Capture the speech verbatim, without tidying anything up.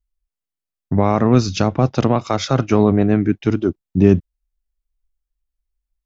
Баарыбыз жапа-тырмак ашар жолу менен бүтүрдүк, — деди.